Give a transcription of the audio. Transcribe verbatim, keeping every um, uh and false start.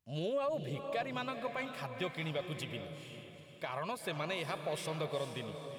ମୁଁ ଆଉ ଭିକାରୀମାନଙ୍କ ପାଇଁ ଖାଦ୍ୟ କିଣିବାକୁ ଯିବିନି, କାରଣ ସେମାନେ ଏହା ପସନ୍ଦ କରନ୍ତିନି।